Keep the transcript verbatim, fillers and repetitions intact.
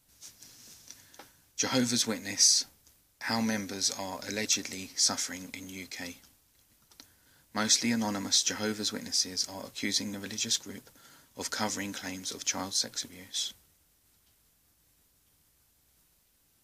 Jehovah's Witness, how members are allegedly suffering in U K. Mostly anonymous Jehovah's Witnesses are accusing the religious group of covering claims of child sex abuse.